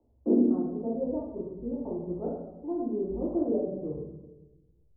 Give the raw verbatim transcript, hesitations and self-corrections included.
আজিকালি এটা সুস্থিৰ সংযোগত মই নিৰ্ভৰ কৰি আহিছোঁ।